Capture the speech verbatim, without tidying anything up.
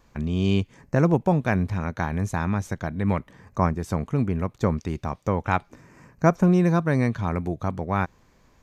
อันนี้แต่ระบบป้องกันทางอากาศนั้นสามารถสกัดได้หมดก่อนจะส่งเครื่องบินรบโจมตีตอบโต้ครับครับทั้งนี้นะครับรายงานข่าวระบุครับบอกว่า